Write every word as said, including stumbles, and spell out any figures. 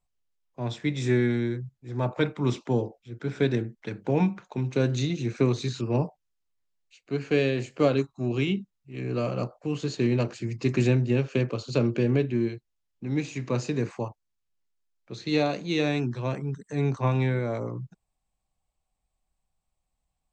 Ensuite, je, je m'apprête pour le sport. Je peux faire des, des pompes, comme tu as dit, je fais aussi souvent. Je peux faire, je peux aller courir. Et la, la course, c'est une activité que j'aime bien faire parce que ça me permet de, de me surpasser des fois. Parce qu'il y a, il y a un grand, une- un grand, euh,